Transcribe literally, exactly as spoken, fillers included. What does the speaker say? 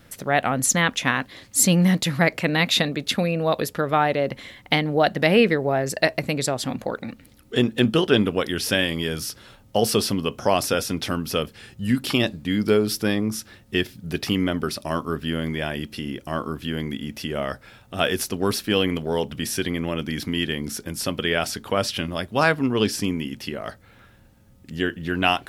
threat on Snapchat, seeing that direct connection between what was provided and what the behavior was, I think is also important. And, and built into what you're saying is also some of the process in terms of you can't do those things if the team members aren't reviewing the I E P, aren't reviewing the E T R. Uh, it's the worst feeling in the world to be sitting in one of these meetings and somebody asks a question like, well, I haven't really seen the E T R. You're you're not